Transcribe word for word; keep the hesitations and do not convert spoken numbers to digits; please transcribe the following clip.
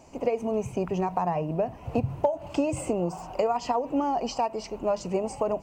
três municípios na Paraíba e pouquíssimos, eu acho que a última estatística que nós tivemos foram